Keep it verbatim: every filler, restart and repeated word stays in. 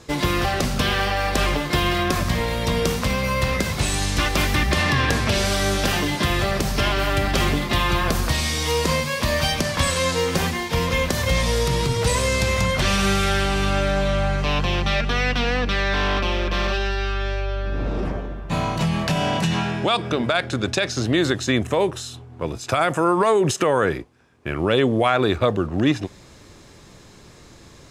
Welcome back to the Texas music scene, folks. Well, it's time for a road story. And Ray Wylie Hubbard recently